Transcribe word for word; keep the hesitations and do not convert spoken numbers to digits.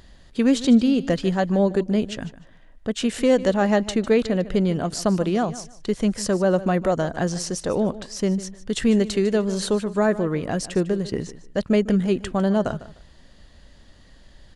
He wished indeed that he had more good nature, but she feared that I had too great an opinion of somebody else to think so well of my brother as a sister ought, since, between the two, there was a sort of rivalry as to abilities that made them hate one another.